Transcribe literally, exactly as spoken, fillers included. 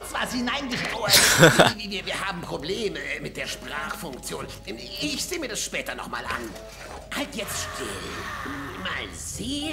was hineingestreut. wir, wir haben Probleme mit der Sprachfunktion. Ich sehe mir das später nochmal an. Halt jetzt still. Mal sehen.